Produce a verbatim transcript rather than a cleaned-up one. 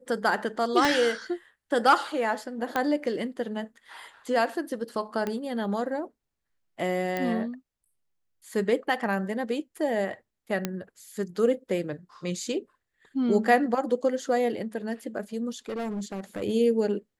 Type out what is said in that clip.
تضع تطلعي تضحي عشان دخلك الانترنت. انت عارفه انت بتفكريني انا مره آه مم. في بيتنا كان عندنا بيت آه كان في الدور الثامن ماشي، مم. وكان برضو كل شويه الانترنت يبقى فيه مشكله ومش عارفه ايه وال...